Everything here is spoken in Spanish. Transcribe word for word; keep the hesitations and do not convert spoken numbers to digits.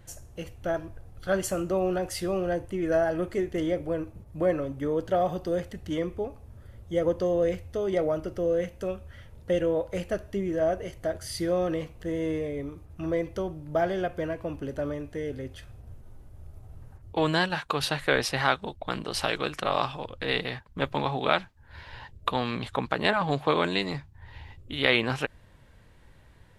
estar realizando una acción, una actividad, algo que te diga, bueno, bueno, yo trabajo todo este tiempo y hago todo esto y aguanto todo esto, pero esta actividad, esta acción, este momento vale la pena completamente el hecho. Una de las cosas que a veces hago cuando salgo del trabajo, eh, me pongo a jugar con mis compañeros un juego en línea y ahí nos